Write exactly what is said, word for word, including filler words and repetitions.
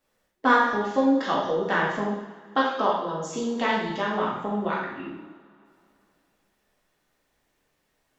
八號風球好大風，北角流仙街而家橫風橫雨。